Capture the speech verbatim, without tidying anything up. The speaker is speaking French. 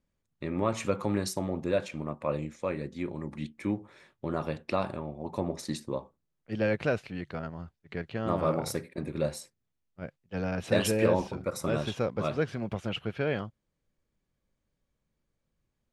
Et moi, tu vas comme Nelson Mandela, tu m'en as parlé une fois, il a dit on oublie tout, on arrête là et on recommence l'histoire. Il a la classe, lui, quand même, hein. C'est quelqu'un. Non, vraiment, euh, c'est quelqu'un de glace. Ouais, il a la C'est inspirant sagesse. comme Ouais, c'est personnage. ça. Bah, c'est Ouais. pour ça que c'est mon personnage préféré, hein.